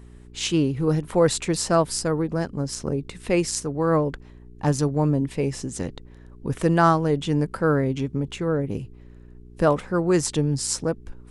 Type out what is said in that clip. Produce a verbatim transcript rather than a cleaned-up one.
She who had forced herself so relentlessly to face the world as a woman faces it, with the knowledge and the courage of maturity, felt her wisdom slip